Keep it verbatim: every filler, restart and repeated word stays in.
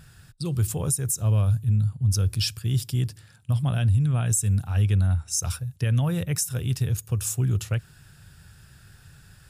So, bevor es jetzt aber in unser Gespräch geht, nochmal ein Hinweis in eigener Sache. Der neue Extra E T F Portfolio Tracker